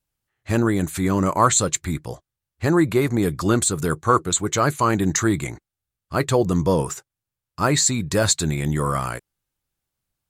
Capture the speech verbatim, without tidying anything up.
Henry and Fiona are such people. Henry gave me a glimpse of their purpose, which I find intriguing. I told them both, I see destiny in your eyes.